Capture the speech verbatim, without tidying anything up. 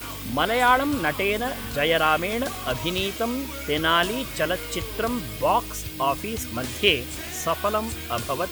मलयाळं नटेन जयरामेण अभिनीतं तेनाली चलच्चित्रं box office मध्ये सफलम् अभवत्।